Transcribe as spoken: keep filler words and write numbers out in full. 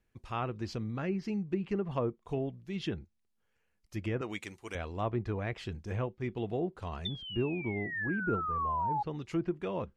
part of this amazing beacon of hope called Vision. Together we can put our love into action to help people of all kinds build or rebuild their lives on the truth of God.